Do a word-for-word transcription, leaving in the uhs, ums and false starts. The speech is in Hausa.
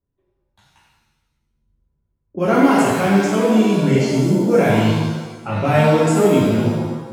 ƙorama a tsakanin tsauni mai tsibirin kuraye a bayan wani tsauni guda.